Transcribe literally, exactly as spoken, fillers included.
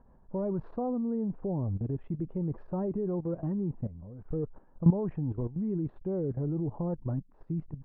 for I was solemnly informed that if she became excited over anything, or if her emotions were really stirred, her little heart might cease to